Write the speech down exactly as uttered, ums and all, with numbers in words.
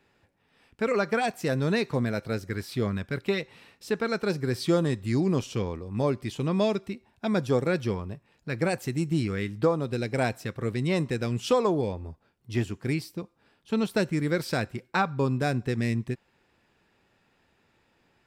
Però la grazia non è come la trasgressione, perché se per la trasgressione di uno solo molti sono morti, a maggior ragione la grazia di Dio e il dono della grazia proveniente da un solo uomo, Gesù Cristo, sono stati riversati abbondantemente